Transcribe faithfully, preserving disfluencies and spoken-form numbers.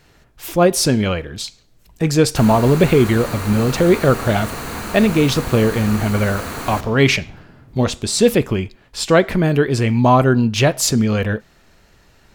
Flight simulators exist to model the behavior of military aircraft and engage the player in kind of their operation. More specifically, Strike Commander is a modern jet simulator.